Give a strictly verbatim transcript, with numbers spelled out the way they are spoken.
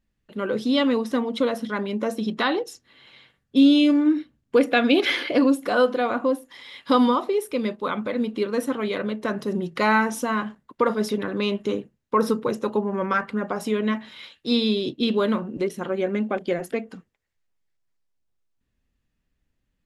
tecnología, me gustan mucho las herramientas digitales y mm, pues también he buscado trabajos home office que me puedan permitir desarrollarme tanto en mi casa, profesionalmente, por supuesto como mamá que me apasiona y, y bueno, desarrollarme en cualquier aspecto.